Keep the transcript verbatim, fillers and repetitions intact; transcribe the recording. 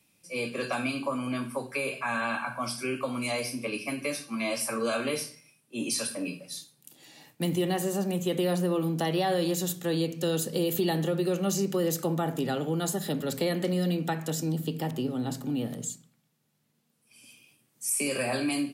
eh, pero también con un enfoque a, a construir comunidades inteligentes, comunidades saludables y, y sostenibles. Mencionas esas iniciativas de voluntariado y esos proyectos eh, filantrópicos. No sé si puedes compartir algunos ejemplos que hayan tenido un impacto significativo en las comunidades. Sí, realmente